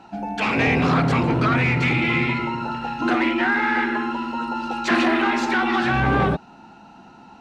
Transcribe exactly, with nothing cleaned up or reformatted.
Donne हाथों को गाली दी, कमीने, चखेगा इसका मजा।